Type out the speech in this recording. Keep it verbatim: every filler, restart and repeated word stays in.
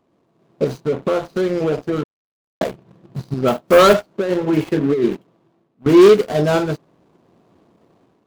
It's the first thing we're through today. This is the first thing we should read. Read and understand.